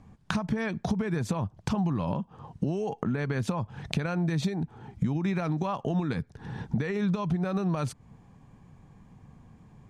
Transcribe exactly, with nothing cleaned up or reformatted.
카페 쿠벳에서 텀블러, 오랩에서 계란 대신 요리란과 오믈렛, 내일 더 빛나는 마스크